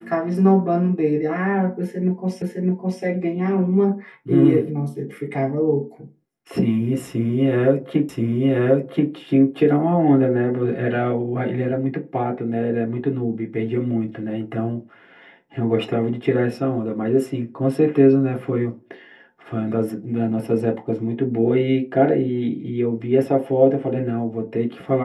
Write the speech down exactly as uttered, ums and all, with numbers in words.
ficava esnobando dele. Ah, você não consegue, você não consegue ganhar uma. E Hum, ele, nossa, ele ficava louco. sim, sim, é, eu tinha, sim, é, eu tinha, tinha que tirar uma onda, né? Era, o- ele era muito pato, né? Ele era muito noob, perdia muito, né? Então eu gostava de tirar essa onda. Mas assim, com certeza, né? Foi, foi uma das, das nossas épocas muito boa. E, cara, e, e eu vi essa foto, eu falei, não, vou ter que falar